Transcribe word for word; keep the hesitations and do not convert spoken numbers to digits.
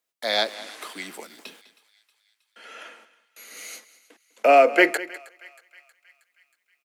at Cleveland. Uh, big.